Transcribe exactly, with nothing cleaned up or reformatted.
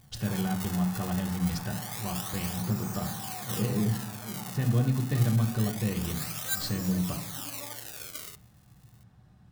lämpimatkalla Helsingistä Lahteen, mutta tota, sen voi niinku tehdä matkalla teihin, se ei muuta.